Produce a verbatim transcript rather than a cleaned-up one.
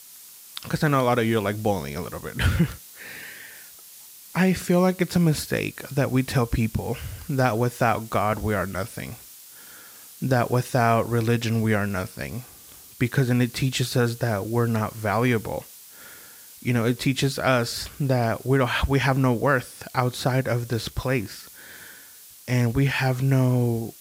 because I know a lot of you are like boiling a little bit. I feel like it's a mistake that we tell people that without God we are nothing, that without religion we are nothing, because then it teaches us that we're not valuable. You know, it teaches us that we don't, we have no worth outside of this place, and we have no